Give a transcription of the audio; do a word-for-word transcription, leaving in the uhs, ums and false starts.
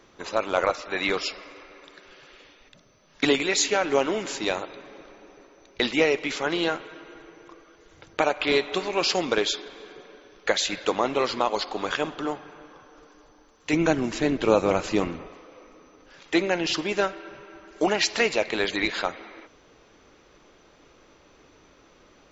Comenzar la gracia de Dios. Y la Iglesia lo anuncia el día de Epifanía para que todos los hombres, casi tomando a los magos como ejemplo, tengan un centro de adoración, tengan en su vida una estrella que les dirija.